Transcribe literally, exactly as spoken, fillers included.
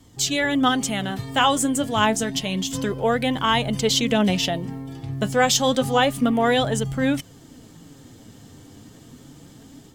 Here in Montana, thousands of lives are changed through organ, eye, and tissue donation. The Threshold of Life Memorial is approved